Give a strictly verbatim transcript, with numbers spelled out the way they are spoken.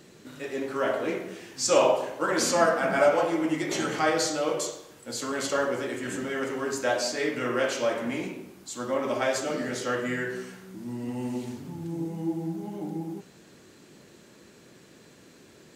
incorrectly. So we're going to start, and I want you, when you get to your highest note, and so we're going to start with it, if you're familiar with the words, that saved a wretch like me. So we're going to the highest note, you're going to start here.